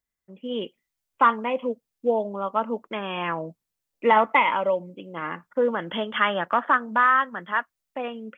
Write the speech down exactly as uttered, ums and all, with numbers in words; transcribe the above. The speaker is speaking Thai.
ที่ฟังได้ทุกวงแล้วก็ทุกแนวแล้วแต่อารมณ์จริงนะคือเหมือนเพลงไทยอ่ะก็ฟังบ้างเหมือนถ้าเพลงเพ